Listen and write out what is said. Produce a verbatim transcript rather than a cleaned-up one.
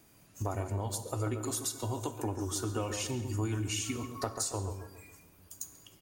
Barevnost a velikost tohoto plodu se v dalším vývoji liší od taxonu.